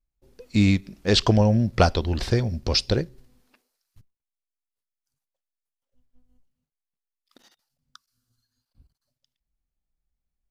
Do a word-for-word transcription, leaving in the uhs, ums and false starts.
y es como un plato dulce, un postre.